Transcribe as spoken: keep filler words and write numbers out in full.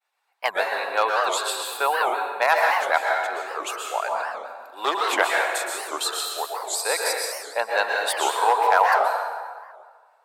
And then we know that there's this fulfillment in Matthew chapter two and verse one, Luke chapter two, verses four through six, and then the historical account